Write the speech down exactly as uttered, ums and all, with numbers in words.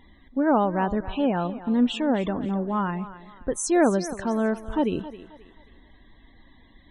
We're all rather pale, and I'm sure I don't know why, but Cyril is the color of putty.